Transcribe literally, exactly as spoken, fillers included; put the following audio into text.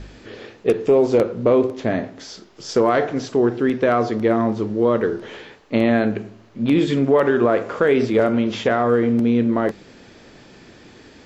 It fills up both tanks. So I can store three thousand gallons of water. And using water like crazy, I mean showering me and my